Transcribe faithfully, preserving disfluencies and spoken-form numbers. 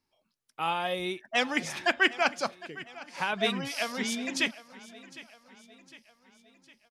I every every not talking. Having every every, seen, every, every, every